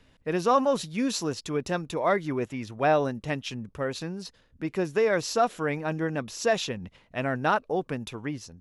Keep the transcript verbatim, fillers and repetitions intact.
It is almost useless to attempt to argue with these well-intentioned persons because they are suffering under an obsession and are not open to reason.